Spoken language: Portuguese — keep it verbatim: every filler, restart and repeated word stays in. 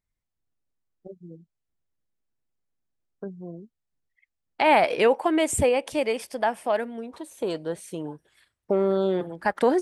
Uhum, uhum. É, eu comecei a querer estudar fora muito cedo, assim, com quatorze